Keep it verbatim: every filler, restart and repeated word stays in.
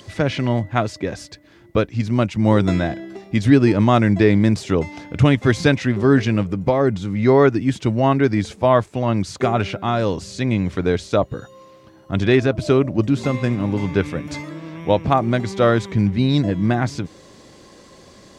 professional house guest. But he's much more than that. He's really a modern-day minstrel, a twenty-first century version of the bards of yore that used to wander these far-flung Scottish isles singing for their supper. On today's episode, we'll do something a little different. While pop megastars convene at massive...